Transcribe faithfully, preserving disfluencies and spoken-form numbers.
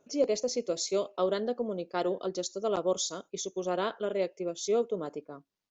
finalitzi aquesta situació hauran de comunicar-ho al gestor de la borsa i suposarà la reactivació automàtica.